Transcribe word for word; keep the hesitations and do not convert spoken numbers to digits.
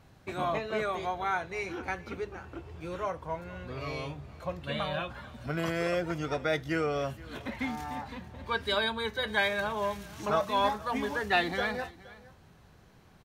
พี่ก็พี่ก็บอกว่านี่การชีวิตอยู่รอดของคนขี้เมาครับวันนี้คุณอยู่กับแบกเยอะก๋วยเตี๋ยวยังมีเส้นใหญ่นะครับผมมะละกอต้องมีเส้นใหญ่ใช่ไหม